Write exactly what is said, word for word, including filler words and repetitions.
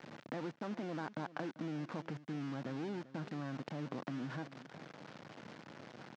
there was something about that opening proper scene where they're all sat around the table and you have